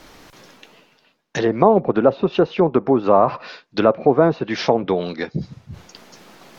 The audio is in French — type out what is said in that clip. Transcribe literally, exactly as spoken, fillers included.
Elle est membre de l'Association de beaux-arts de la province du Shandong.